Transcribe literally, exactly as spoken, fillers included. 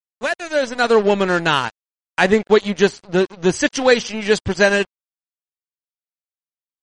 whether there's another woman or not, I think what you just, the, the situation you just presented